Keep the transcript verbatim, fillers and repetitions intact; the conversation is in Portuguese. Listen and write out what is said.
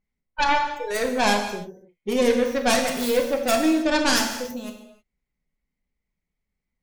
Exato. E aí você vai. E esse é até meio dramático, assim.